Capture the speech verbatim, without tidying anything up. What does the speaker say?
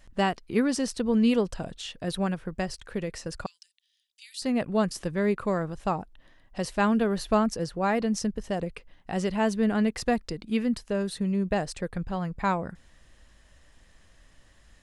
that irresistible needle touch, as one of her best critics has called it, piercing at once the very core of a thought, has found a response as wide and sympathetic as it has been unexpected even to those who knew best her compelling power.